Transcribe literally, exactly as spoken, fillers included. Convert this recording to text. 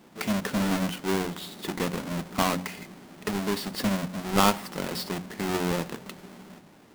King Coon's wolves together in the park, eliciting laughter as they pirouetted.